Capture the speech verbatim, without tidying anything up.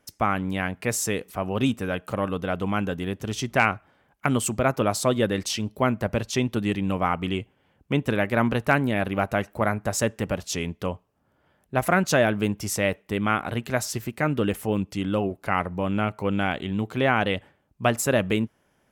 Spagna, anch'esse favorite dal crollo della domanda di elettricità, hanno superato la soglia del cinquanta per cento di rinnovabili, mentre la Gran Bretagna è arrivata al quarantasette per cento. La Francia è al ventisette per cento, ma riclassificando le fonti low carbon con il nucleare balzerebbe in